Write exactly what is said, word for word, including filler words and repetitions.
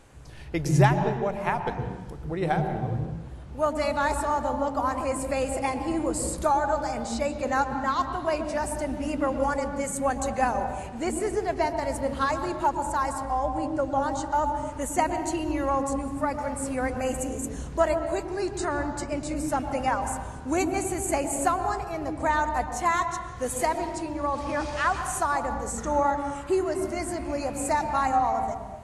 Exactly what happened? What do you have here, Lily? Well, Dave, I saw the look on his face, and he was startled and shaken up, not the way Justin Bieber wanted this one to go. This is an event that has been highly publicized all week, the launch of the seventeen-year-old's new fragrance here at Macy's. But it quickly turned into something else. Witnesses say someone in the crowd attacked the seventeen-year-old here outside of the store. He was visibly upset by all of it.